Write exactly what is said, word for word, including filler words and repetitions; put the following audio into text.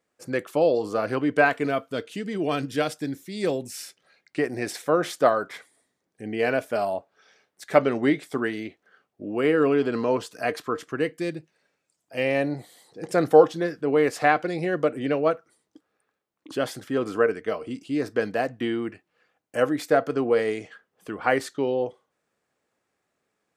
Nick Foles. Uh, he'll be backing up the Q B one, Justin Fields, getting his first start in the N F L. It's coming week three, way earlier than most experts predicted. And it's unfortunate the way it's happening here, but you know what? Justin Fields is ready to go. He, he has been that dude every step of the way through high school,